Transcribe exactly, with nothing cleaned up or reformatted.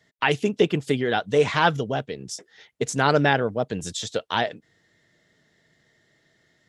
I think they can figure it out. They have the weapons. It's not a matter of weapons. It's just a, I.